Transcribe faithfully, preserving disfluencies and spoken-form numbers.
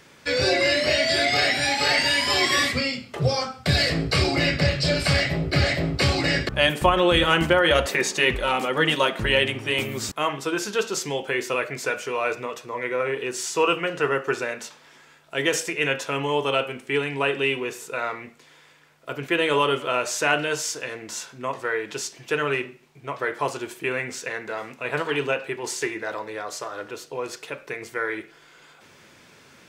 And finally, I'm very artistic. Um, I really like creating things. Um, so this is just a small piece that I conceptualized not too long ago. It's sort of meant to represent, I guess, the inner turmoil that I've been feeling lately with, um, I've been feeling a lot of uh, sadness and not very, just generally not very positive feelings, and um, I haven't really let people see that on the outside. I've just always kept things very